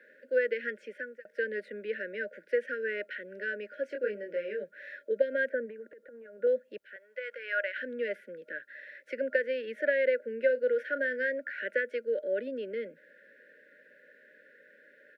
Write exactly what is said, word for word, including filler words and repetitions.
에 대한 지상작전을 준비하며 국제사회의 반감이 커지고 있는데요. 오바마 전 미국 대통령도 이 반대 대열에 합류했습니다. 지금까지 이스라엘의 공격으로 사망한 가자지구 어린이는